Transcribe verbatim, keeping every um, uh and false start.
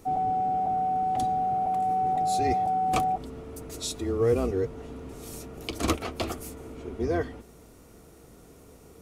See, steer right under it. Should be there.